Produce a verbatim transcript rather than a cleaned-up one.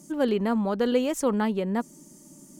வலினா முதல்லயே சொன்னா என்ன?